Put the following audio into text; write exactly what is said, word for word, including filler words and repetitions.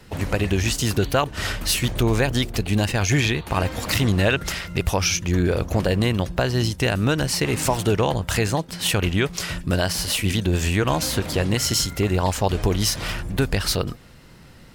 du palais de justice de Tarbes suite au verdict d'une affaire jugée par la cour criminelle. Les proches du condamné n'ont pas hésité à menacer les forces de l'ordre présentes sur les lieux. Menaces suivies de violences, ce qui a nécessité des renforts de police. Deux personnes